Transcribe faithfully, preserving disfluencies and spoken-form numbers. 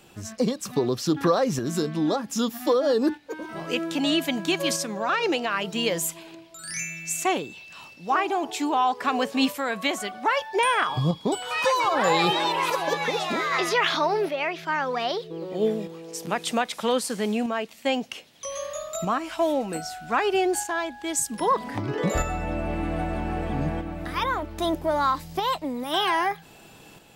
It's full of surprises and lots of fun. It can even give you some rhyming ideas. Say, why don't you all come with me for a visit right now? Bye! Is your home very far away? Oh, it's much, much closer than you might think. My home is right inside this book. I don't think we'll all fit in there.